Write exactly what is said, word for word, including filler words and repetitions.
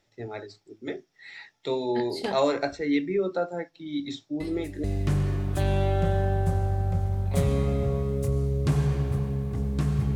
थे हमारे स्कूल में। तो अच्छा। और अच्छा ये भी होता था कि स्कूल में इतने